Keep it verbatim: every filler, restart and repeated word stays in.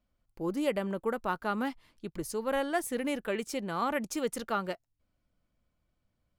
பொது இடம்னு கூட பாக்காம இப்படி சுவரெல்லாம் சிறுநீர் கழிச்சு நாரடிச்சு வச்சிருக்காங்க.